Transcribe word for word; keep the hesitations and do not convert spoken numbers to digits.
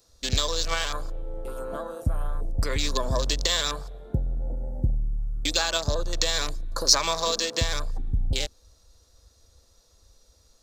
You know it's round. Yeah, you know it's round. Girl, you gon' hold it down. You gotta hold it down, cause I'ma hold it down.